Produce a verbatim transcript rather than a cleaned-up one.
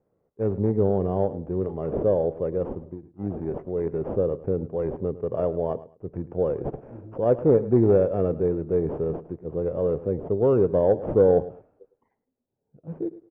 as me going out and doing it myself, I guess would be the easiest way to set a pin placement that I want to be placed. Mm-hmm. So I can't do that on a daily basis because I got other things to worry about. So I think